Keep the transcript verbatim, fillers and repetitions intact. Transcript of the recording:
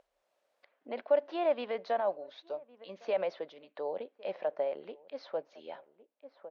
Nel quartiere vive Gian Augusto, insieme ai suoi genitori e fratelli e sua zia.